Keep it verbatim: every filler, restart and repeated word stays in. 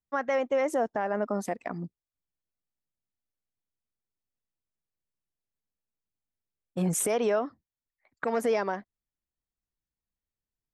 Más de veinte veces o estaba hablando con sarcasmo. ¿En serio? ¿Cómo se llama?